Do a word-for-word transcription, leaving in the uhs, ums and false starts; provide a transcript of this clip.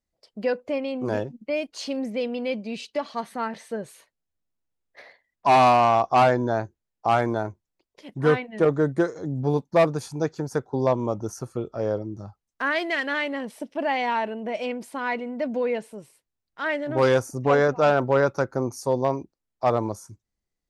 Gökten Ne? indiğinde çim zemine düştü hasarsız. Aa, aynen. Aynen. Gök, Aynen. gö, gö, gö- bulutlar dışında kimse kullanmadı sıfır ayarında. Aynen aynen sıfır ayarında emsalinde boyasız. Aynen o Boyasız şekilde boya yazar. aynen, boya takıntısı olan aramasın.